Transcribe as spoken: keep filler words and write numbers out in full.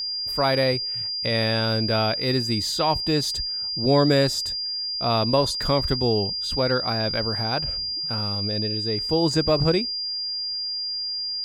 Friday, and uh, it is the softest, warmest, uh, most comfortable sweater I have ever had, um, and it is a full zip-up hoodie.